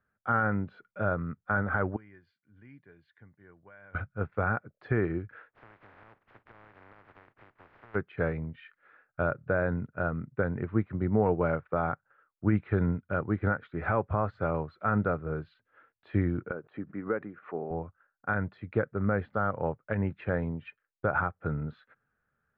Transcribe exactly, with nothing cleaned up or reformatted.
and um, and how we as leaders can be aware of that too, for change. Uh, then um, then if we can be more aware of that, we can uh, we can actually help ourselves and others to uh, to be ready for and to get the most out of any change that happens.